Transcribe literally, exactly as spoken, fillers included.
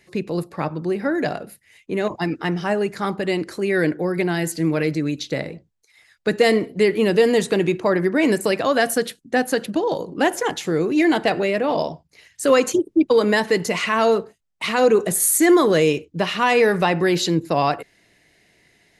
people have probably heard of. You know, I'm I'm highly competent, clear, and organized in what I do each day. But then there, you know, then there's going to be part of your brain that's like, oh, that's such that's such bull. That's not true. You're not that way at all. So I teach people a method to how how to assimilate the higher vibration thought.